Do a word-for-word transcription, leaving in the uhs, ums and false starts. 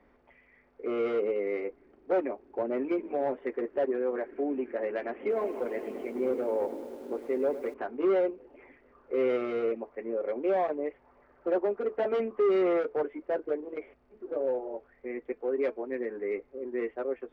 Eh, bueno, con el mismo secretario de Obras Públicas de la Nación, con el ingeniero José López también, eh, hemos tenido reuniones, pero concretamente, por citarte algún ejemplo, eh, se podría poner el de, el de desarrollo